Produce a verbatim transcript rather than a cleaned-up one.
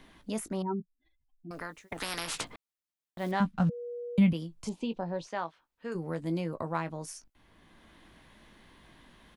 Yes, ma'am. Gertrude vanished. But enough of the community to see for herself who were the new arrivals.